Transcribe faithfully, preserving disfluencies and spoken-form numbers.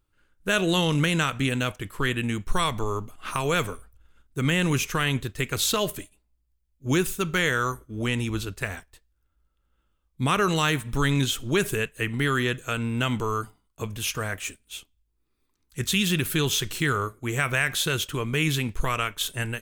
That alone may not be enough to create a new proverb. However, the man was trying to take a selfie with the bear when he was attacked. Modern life brings with it a myriad, a number of distractions. It's easy to feel secure. We have access to amazing products and